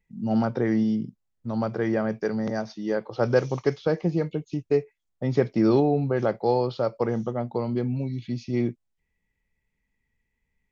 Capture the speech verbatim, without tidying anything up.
no me atreví, no me atreví a meterme así a cosas de él, porque tú sabes que siempre existe la incertidumbre, la cosa. Por ejemplo, acá en Colombia es muy difícil